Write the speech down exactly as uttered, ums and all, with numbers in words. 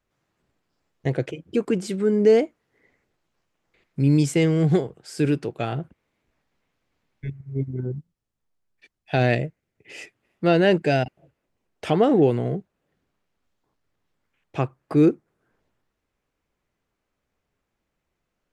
なんか結局自分で耳栓をするとか、うんはい。まあなんか、卵のパック